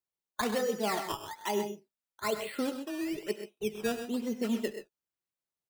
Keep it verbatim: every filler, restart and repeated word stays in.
I really don't. I, I truthfully, it's, it's just these are things that